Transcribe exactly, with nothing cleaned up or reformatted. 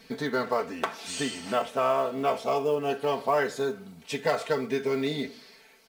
Ti ben pa di, di, nashta, nashta dhe unë kam fare se që ka shkam detoni,